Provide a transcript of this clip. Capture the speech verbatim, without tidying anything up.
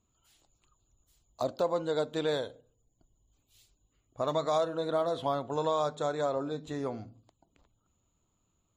അർത്ഥപഞ്ചകത്തിലെ പരമകാരുണികനാണ് സ്വാമി പുള്ളലോകാചാര്യാർ അരുളി ചെയ്യും